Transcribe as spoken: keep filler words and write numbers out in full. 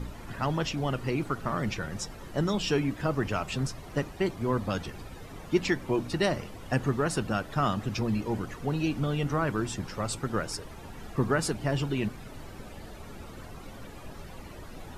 how much you want to pay for car insurance, and they'll show you coverage options that fit your budget. Get your quote today at Progressive dot com to join the over twenty-eight million drivers who trust Progressive. Progressive Casualty and